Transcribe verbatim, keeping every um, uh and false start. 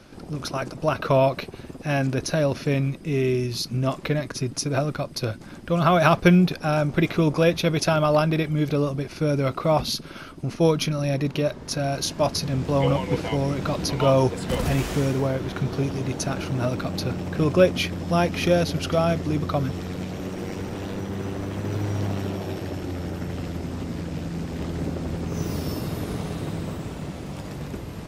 Looks like the Black Hawk and the tail fin is not connected to the helicopter. Don't know how it happened. Um, pretty cool glitch. Every time I landed it moved a little bit further across. Unfortunately I did get uh, spotted and blown up before it got to go any further where it was completely detached from the helicopter. Cool glitch. Like, share, subscribe, leave a comment.